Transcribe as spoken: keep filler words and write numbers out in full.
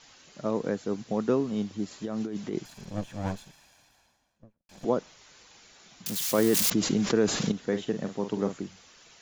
or as a model in his younger days? What inspired his interest in fashion and photography?